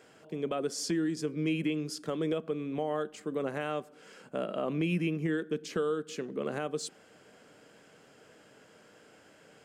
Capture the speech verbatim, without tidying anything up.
Talking about a series of meetings coming up in March. We're going to have a meeting here at the church, and we're going to have a